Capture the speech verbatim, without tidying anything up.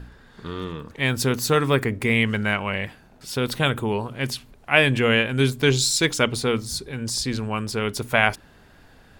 Mm. And so it's sort of like a game in that way. So it's kind of cool. It's I enjoy it. And there's there's six episodes in season one, so it's a fast.